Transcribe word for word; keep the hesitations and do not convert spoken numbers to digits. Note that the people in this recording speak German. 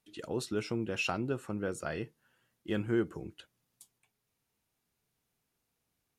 die Auslöschung der Schande von Versailles ihren Höhepunkt.